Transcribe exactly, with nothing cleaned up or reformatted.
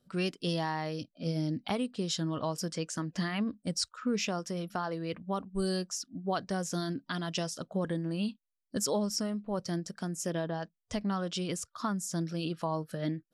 Great A I in education will also take some time. It's crucial to evaluate what works, what doesn't, and adjust accordingly. It's also important to consider that technology is constantly evolving.